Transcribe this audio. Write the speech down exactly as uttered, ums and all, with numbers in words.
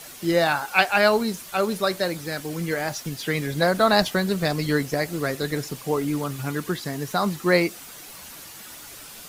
Yeah, I, I always I always like that example when you're asking strangers. Now, don't ask friends and family. You're exactly right. They're going to support you one hundred percent. It sounds great.